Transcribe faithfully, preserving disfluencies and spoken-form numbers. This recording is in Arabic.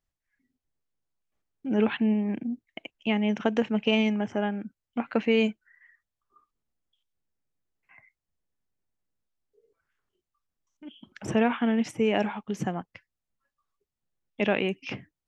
نروح ن... يعني نتغدى في مكان مثلا، نروح كافيه. صراحة انا نفسي اروح اكل سمك. ايه رأيك؟